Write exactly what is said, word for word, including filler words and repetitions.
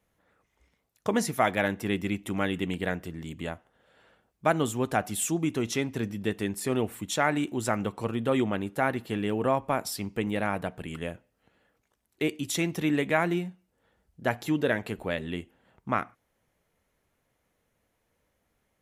Come si fa a garantire i diritti umani dei migranti in Libia? Vanno svuotati subito i centri di detenzione ufficiali usando corridoi umanitari che l'Europa si impegnerà ad aprire. E i centri illegali? Da chiudere anche quelli, ma